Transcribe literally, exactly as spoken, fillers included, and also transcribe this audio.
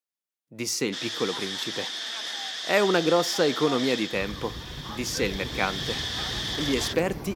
disse il piccolo principe. È una grossa economia di tempo, disse il mercante. Gli esperti